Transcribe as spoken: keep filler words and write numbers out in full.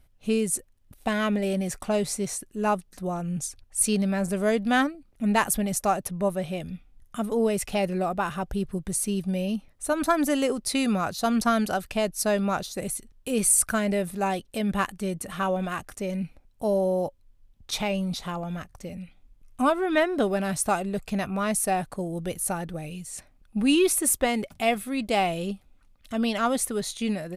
his family and his closest loved ones seen him as the roadman, and that's when it started to bother him. I've always cared a lot about how people perceive me. Sometimes a little too much. Sometimes I've cared so much that it's, it's kind of like impacted how I'm acting or changed how I'm acting. I remember when I started looking at my circle a bit sideways. We used to spend every day, I mean, I was still a student at the